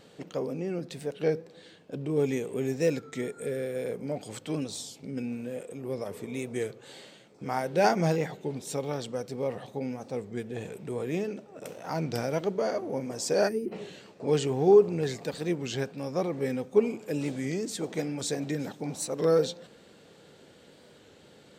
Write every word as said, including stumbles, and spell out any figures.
القوانين والاتفاقات الدولية. ولذلك موقف تونس من الوضع في ليبيا مع دعمها لحكومة السراج باعتبار حكومة معترف بها دوليا عندها رغبة ومساعي وجهود من أجل تقريب وجهات نظر بين كل الليبيين سواء كانوا مساندين لحكومة السراج